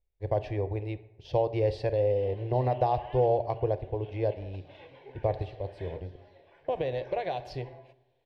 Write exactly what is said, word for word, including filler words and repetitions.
che faccio io, quindi so di essere non adatto a quella tipologia di, di partecipazioni. Va bene, ragazzi.